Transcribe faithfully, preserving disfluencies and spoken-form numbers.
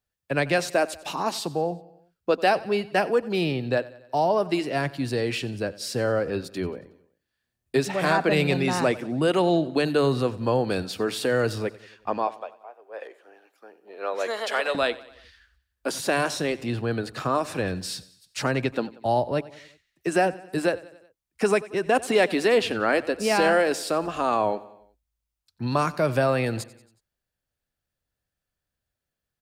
And I guess that's possible, but that, we, that would mean that all of these accusations that Sarah is doing is what happening in, in these that? like little windows of moments where Sarah's like, I'm off my, by the way, you know, like trying to like assassinate these women's confidence, trying to get them all, like, is that, is that, because like, it, that's the accusation, right? That yeah. Sarah is somehow Machiavellian